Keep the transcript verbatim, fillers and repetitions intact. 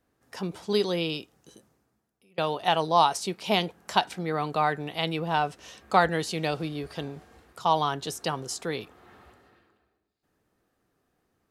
completely, you know, at a loss. You can cut from your own garden, and you have gardeners you know who you can call on just down the street.